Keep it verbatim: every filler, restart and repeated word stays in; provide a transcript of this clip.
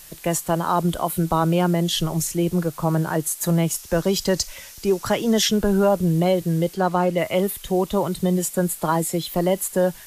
Mit gestern Abend offenbar mehr Menschen ums Leben gekommen als zunächst berichtet. Die ukrainischen Behörden melden mittlerweile elf Tote und mindestens dreißig Verletzte.